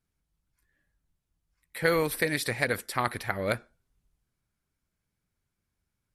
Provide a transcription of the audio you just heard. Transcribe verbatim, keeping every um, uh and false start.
Coles finished ahead of Takatawa.